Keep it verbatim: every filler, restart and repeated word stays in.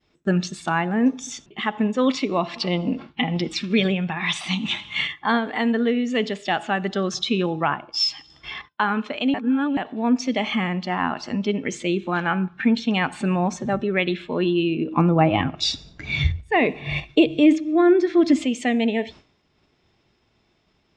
them to silence. It happens all too often and it's really embarrassing. Um, and the loos are just outside the doors to your right. Um, for anyone that wanted a handout and didn't receive one, I'm printing out some more so they'll be ready for you on the way out. So it is wonderful to see so many of you